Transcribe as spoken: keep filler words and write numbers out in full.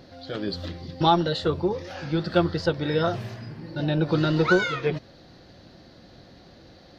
మామిడి Ashok youth committee సభ్యులుగా నన్ను ఎన్నుకున్నందుకు